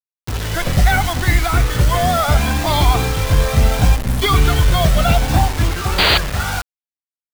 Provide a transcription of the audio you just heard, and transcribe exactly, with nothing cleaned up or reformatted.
could ever be like you were before. You don't know what I'm talking about.